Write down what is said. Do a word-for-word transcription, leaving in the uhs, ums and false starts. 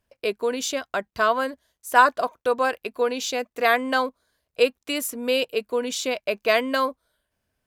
एकुणीशें अठ्ठावन, सात ऑक्टोबर एकुणीशें त्र्याण्णव, एकतीस मे एकुणीशें एक्याण्णव,